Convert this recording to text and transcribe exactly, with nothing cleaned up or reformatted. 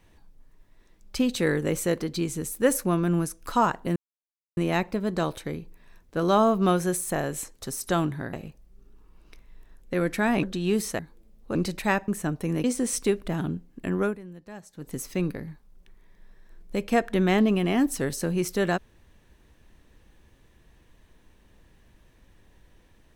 "Teacher," they said to Jesus, "this woman was caught in the act of adultery. The law of Moses says to stone her." They were trying to use her, to trapping something that Jesus stooped down and wrote in the dust with his finger. They kept demanding an answer, so he stood up